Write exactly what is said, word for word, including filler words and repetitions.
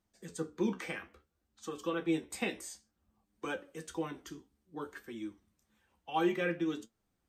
It's a boot camp, so it's going to be intense, but it's going to work for you. All you got to do is